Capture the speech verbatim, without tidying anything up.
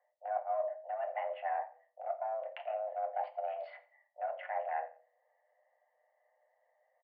No hope, no adventure, no old kings or destinies, no treasure.